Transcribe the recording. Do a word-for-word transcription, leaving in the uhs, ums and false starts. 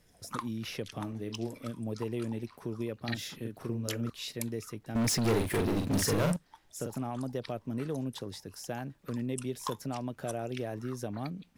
aslında iyi iş yapan ve bu modele yönelik kurgu yapan kurumların ve kişilerin desteklenmesi gerekiyor dedik mesela. Satın alma departmanıyla onu çalıştık. Sen önüne bir satın alma kararı geldiği zaman